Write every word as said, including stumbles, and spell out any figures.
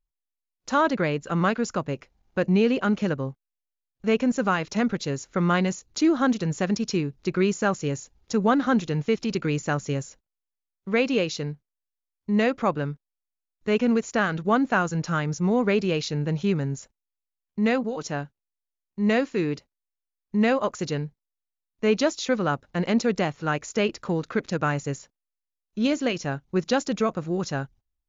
Tardigrades are microscopic, but nearly unkillable. They can survive temperatures from minus two hundred seventy-two degrees Celsius to one hundred fifty degrees Celsius. Radiation. No problem. They can withstand one thousand times more radiation than humans. No water. No food. No oxygen. They just shrivel up and enter a death-like state called cryptobiosis. Years later, with just a drop of water,